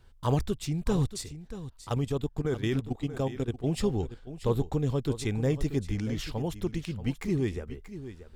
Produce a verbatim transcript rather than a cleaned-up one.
আমার তো চিন্তা হচ্ছে আমি যতক্ষণে রেল বুকিং কাউন্টারে পৌঁছবো ততক্ষণে হয়তো চেন্নাই থেকে দিল্লির সমস্ত টিকিট বিক্রি হয়ে যাবে।